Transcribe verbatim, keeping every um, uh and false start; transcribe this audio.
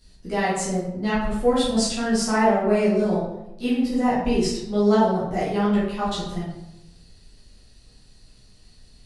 The guide said, "Now perforce must turn aside our way a little, even to that beast, malevolent, that yonder coucheth him."